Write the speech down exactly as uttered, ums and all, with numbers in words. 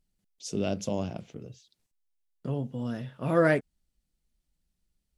So that's all I have for this. Oh boy. All right.